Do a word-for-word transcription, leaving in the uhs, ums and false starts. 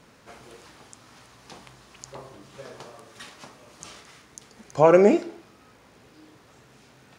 Pardon me?